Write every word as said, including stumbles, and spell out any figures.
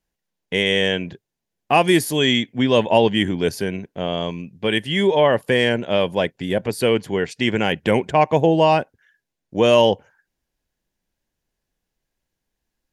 And obviously, we love all of you who listen. Um, but if you are a fan of like the episodes where Steve and I don't talk a whole lot, well,